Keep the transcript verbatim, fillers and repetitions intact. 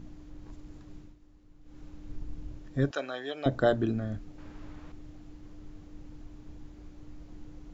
это наверно кабельное